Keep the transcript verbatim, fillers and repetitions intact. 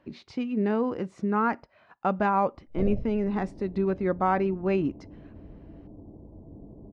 H T, no, it's not about anything that has to do with your body weight.